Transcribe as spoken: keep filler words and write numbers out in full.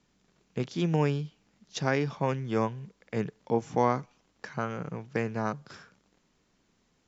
Nicky Moey Chai Hon Yoong and Orfeur Cavenagh